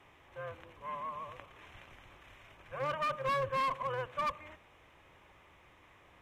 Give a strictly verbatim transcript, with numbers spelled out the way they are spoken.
Terva, terva,